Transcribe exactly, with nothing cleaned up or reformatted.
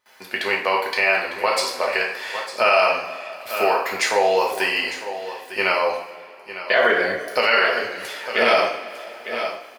between Bo-Katan and What's-His-Bucket um, for control of the, you know, everything. Of everything. Yeah. Yeah.